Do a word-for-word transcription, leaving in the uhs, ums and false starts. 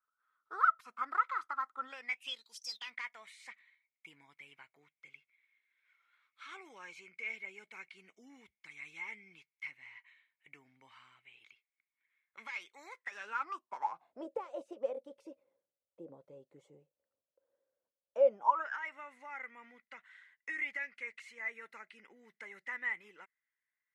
Lapsethan rakastavat, kun lennät sirkusteltaan katossa, Timotei vakuutteli. Haluaisin tehdä jotakin uutta ja jännittävää, Dumbo haaveili. Vai uutta ja jännittävää? Mitä esimerkiksi? Timotei kysyi. En ole aivan varma, mutta yritän keksiä jotakin uutta jo tämän illan.